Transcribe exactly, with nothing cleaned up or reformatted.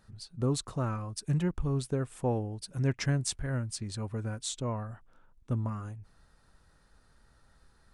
those clouds interpose their folds and their transparencies over that star, the mind.